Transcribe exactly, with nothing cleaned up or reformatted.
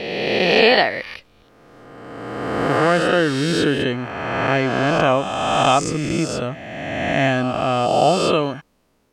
Eric. Before I started researching, I went out, got some pizza, and uh, also